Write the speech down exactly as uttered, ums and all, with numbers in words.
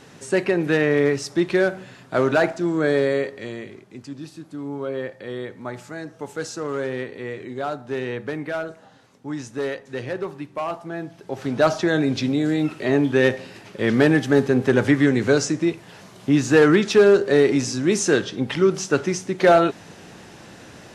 Second uh, speaker, I would like to uh, uh, introduce you to uh, uh, my friend, Professor uh, uh, Irad uh, Bengal, who is the, the head of Department of Industrial Engineering and uh, uh, Management at Tel Aviv University. His, uh, research, uh, his research includes statistical